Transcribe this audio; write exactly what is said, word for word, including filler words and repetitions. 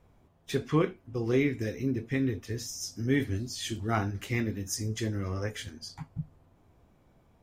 Chaput believed that independentist movements should run candidates in general elections.